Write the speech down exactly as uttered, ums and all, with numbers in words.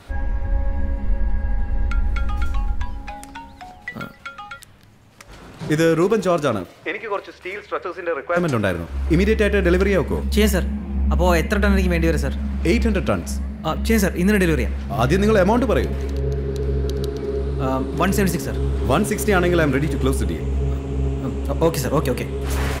ഇത് Reuben George ആണ്. എനിക്ക് കുറച്ച് സ്റ്റീൽ സ്ട്രക്ചേഴ്സിന്റെ റിക്വയർമെന്റ് ഉണ്ടായിരുന്നു. ഇമീഡിയറ്റ് ആയിട്ട് ഡെലിവറി ആക്കോ? ചെയ്യാം സർ. അപ്പോൾ എത്ര ടൺ എനിക്ക് വേണ്ടി വരും സർ? Eight hundred tons. ആ ചെയ്യാം സർ, ഇന്ന് ഡെലിവറി ചെയ്യാം. ആദ്യം നിങ്ങൾ എമൗണ്ട് പറയൂ. One seventy six sir. One sixty ആണെങ്കിൽ I am ready to close the deal. Okay sir, okay okay.